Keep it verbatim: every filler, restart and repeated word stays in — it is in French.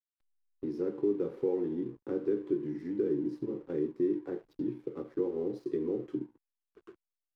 Isacco da Forlì, adepte du judaïsme, a été actif à Florence et Mantoue.